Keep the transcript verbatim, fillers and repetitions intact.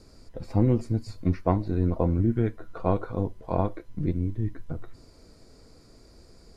Das Handelsnetz umspannte den Raum Lübeck, Krakau, Prag, Venedig, Ac